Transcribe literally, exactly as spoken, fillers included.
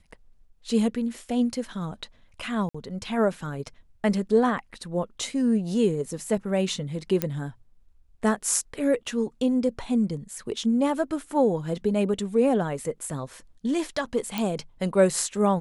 She had been faint of heart, cowed and terrified, and had lacked what two years of separation had given her. That spiritual independence which never before had been able to realize itself, lift up its head and grow strong